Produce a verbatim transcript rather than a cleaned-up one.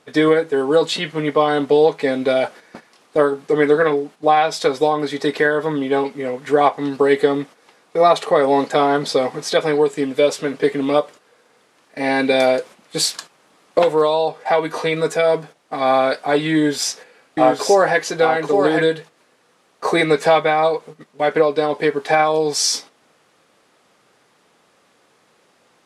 do it. They're real cheap when you buy in bulk, and uh, they're I mean they're going to last as long as you take care of them. You don't you know drop them, break them. They last quite a long time, so it's definitely worth the investment in picking them up. And uh, just overall, how we clean the tub, uh, I use uh, chlorhexidine uh, diluted. Clean the tub out, wipe it all down with paper towels.